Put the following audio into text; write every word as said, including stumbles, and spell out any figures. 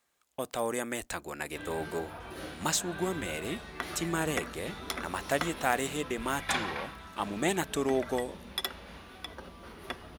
O ta ũrĩa metagwo na Gĩthũngũ. Macungwa merĩ ti marenge na matariĩ tarĩ hĩndĩ matuo amu mena tũrũngo